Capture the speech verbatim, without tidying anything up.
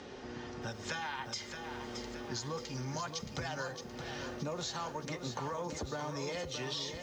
Now that is looking much better. Notice how we're getting growth around the edges.